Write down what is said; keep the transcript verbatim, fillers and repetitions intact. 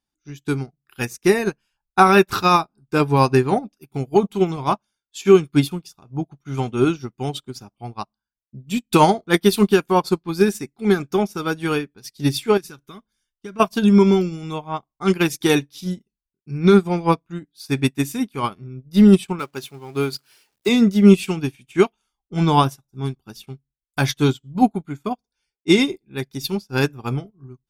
justement Grayscale arrêtera d'avoir des ventes et qu'on retournera sur une position qui sera beaucoup plus vendeuse. Je pense que ça prendra du temps. La question qu'il va falloir se poser, c'est combien de temps ça va durer, parce qu'il est sûr et certain qu'à partir du moment où on aura un Grayscale qui ne vendra plus ses B T C, qu'il y aura une diminution de la pression vendeuse et une diminution des futurs, on aura certainement une pression acheteuse beaucoup plus forte. Et la question, ça va être vraiment le